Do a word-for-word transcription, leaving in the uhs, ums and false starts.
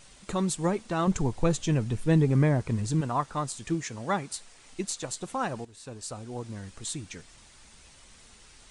comes right down to a question of defending Americanism and our constitutional rights, it's justifiable to set aside ordinary procedure.